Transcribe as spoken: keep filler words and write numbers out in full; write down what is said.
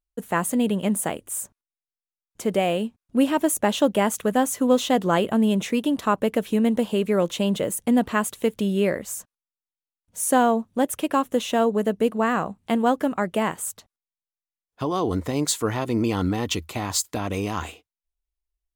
with fascinating insights. Today, we have a special guest with us who will shed light on the intriguing topic of human behavioral changes in the past fifty years. So, let's kick off the show with a big wow and welcome our guest. Hello and thanks for having me on Magic Cast dot A I.